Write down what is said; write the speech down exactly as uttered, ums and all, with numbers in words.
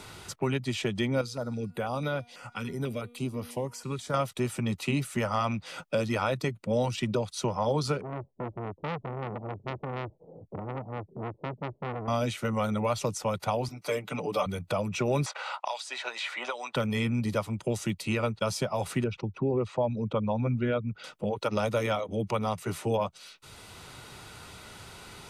politische Dinge. Es ist eine moderne, eine innovative Volkswirtschaft, definitiv. Wir haben äh, die Hightech-Branche, die doch zu Hause wenn wir an den Russell zweitausend denken oder an den Dow Jones, auch sicherlich viele Unternehmen, die davon profitieren, dass ja auch viele Strukturreformen unternommen werden, wo dann leider ja Europa nach wie vor